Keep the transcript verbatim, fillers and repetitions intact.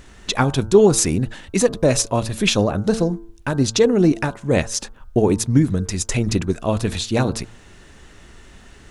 The out-of-door scene is at best artificial and little, and is generally at rest, or its movement is tainted with artificiality.